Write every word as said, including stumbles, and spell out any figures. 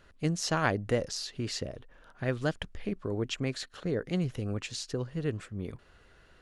"Inside this," he said, "I have left a paper which makes clear anything which is still hidden from you."